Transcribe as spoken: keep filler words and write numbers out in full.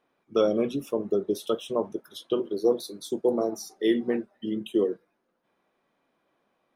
The energy from the destruction of the crystal results in Superman's ailment being cured.